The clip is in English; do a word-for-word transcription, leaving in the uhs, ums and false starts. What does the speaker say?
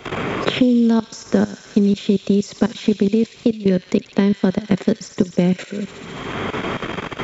She loves the initiatives, but she believes it will take time for the efforts to bear fruit.